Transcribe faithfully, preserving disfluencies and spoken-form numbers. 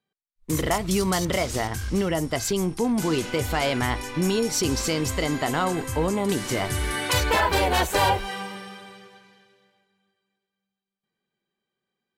Ràdio Manresa, noranta-cinc punt vuit F M, mil cinc-cents trenta-nou, ona mitja. Cadena set.